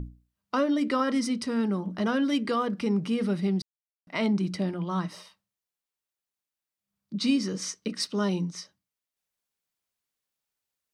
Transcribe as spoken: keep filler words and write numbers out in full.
Only God is eternal, and only God can give of himself and eternal life. Jesus explains.